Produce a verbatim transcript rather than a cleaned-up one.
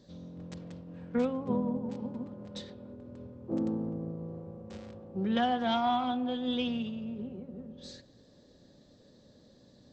fruit, blood on the leaves.